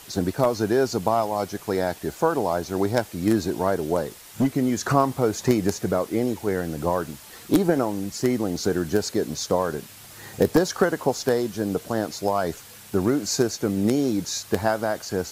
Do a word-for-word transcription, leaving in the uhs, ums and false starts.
And because it is a biologically active fertilizer, we have to use it right away. You can use compost tea just about anywhere in the garden, even on seedlings that are just getting started. At this critical stage in the plant's life, the root system needs to have access